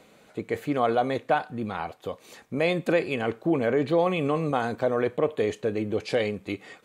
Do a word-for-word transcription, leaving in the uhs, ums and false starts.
fino alla metà di marzo, mentre in alcune regioni non mancano le proteste dei docenti,